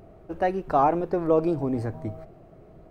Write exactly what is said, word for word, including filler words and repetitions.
लगता है कि कार में तो व्लॉगिंग हो नहीं सकती।